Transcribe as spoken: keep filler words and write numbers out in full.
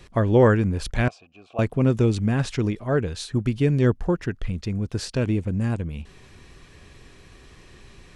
Our Lord in this passage is like one of those masterly artists who begin their portrait painting with the study of anatomy.